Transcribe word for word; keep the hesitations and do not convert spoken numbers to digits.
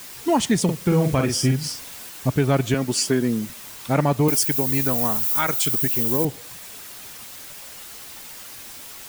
Não acho que eles são tão parecidos, apesar de ambos serem armadores que dominam a arte do pick and roll.